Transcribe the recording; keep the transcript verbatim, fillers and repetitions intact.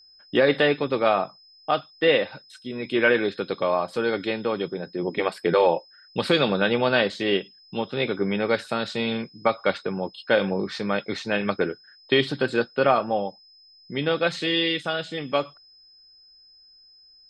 やりたいことがあって突き抜けられる人とかは、それが原動力になって動けますけど、もうそういうのも何もないし、もうとにかく見逃し三振ばっかしても機会も失い、失いまくるっていう人たちだったら、もう見逃し三振ばっ